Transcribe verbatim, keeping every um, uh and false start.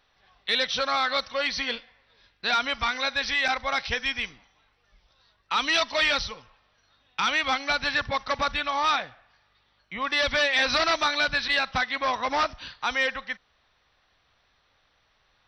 ইলেকশনৰ আগত কৈছিল যে আমি বাংলাদেশী ইয়াৰ পৰা খেদি দিম। আমিও কৈ আছো আমি বাংলাদেশী পক্ষপাতী নহয়, ইউ ডি এফে এজনো বাংলাদেশী ইয়াত থাকিব অসমত, আমি এইটো